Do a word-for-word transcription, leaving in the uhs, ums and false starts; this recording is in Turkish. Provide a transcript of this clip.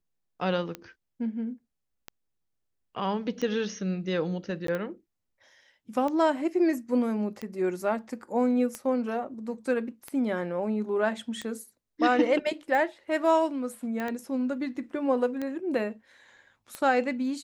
Aralık. Hı hı. Ama bitirirsin diye umut ediyorum. Vallahi hepimiz bunu umut ediyoruz. Artık on yıl sonra bu doktora bitsin yani. on yıl uğraşmışız. Bari emekler heba olmasın yani. Sonunda bir diploma alabilelim de bu sayede bir iş